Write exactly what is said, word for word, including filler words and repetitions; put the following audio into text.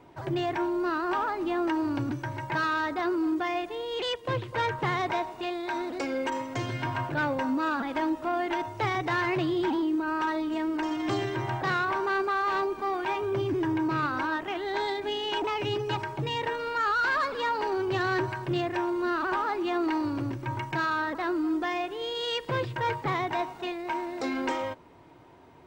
നിർമാല്യം കാദംബരി പുഷ്പസദസ്സിൽ കൗമാരം കൊരുത്തതാണീ മാല്യം കാമമാം കുരങ്ങിൻ മാറിൽ വീണഴിഞ്ഞ നിർമാല്യം ഞാൻ നിർമാല്യം കാദംബരി പുഷ്പസദസ്സിൽ